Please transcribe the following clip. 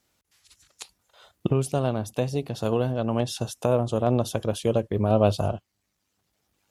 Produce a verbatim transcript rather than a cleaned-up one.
L'ús de l'anestèsic assegura que només s'està mesurant la secreció lacrimal basal.